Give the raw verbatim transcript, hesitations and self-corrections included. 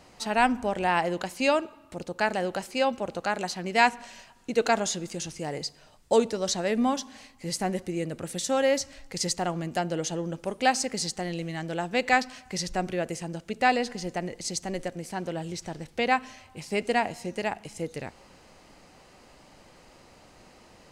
Pasarán por la educación, por tocar la educación, por tocar la sanidad y tocar los servicios sociales. Hoy todos sabemos que se están despidiendo profesores, que se están aumentando los alumnos por clase, que se están eliminando las becas, que se están privatizando hospitales, que se están, se están eternizando las listas de espera, etcétera, etcétera, etcétera.